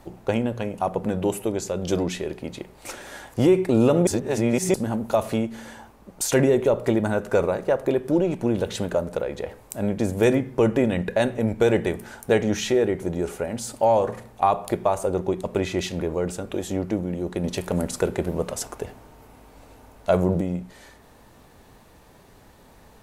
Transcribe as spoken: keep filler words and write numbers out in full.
कहीं ना कहीं आप अपने दोस्तों के साथ जरूर शेयर कीजिए। ये एक लंबी सीरीज में हम काफ़ी स्टडी आई क्यू आपके लिए मेहनत कर रहा है कि आपके लिए पूरी की पूरी लक्ष्मीकांत कराई जाए, and it is very pertinent and imperative that you share it with your friends. और आपके पास अगर कोई अप्रिशिएशन के वर्ड्स हैं तो इस यूट्यूब वीडियो के नीचे कमेंट्स करके भी बता सकते हैं। I would be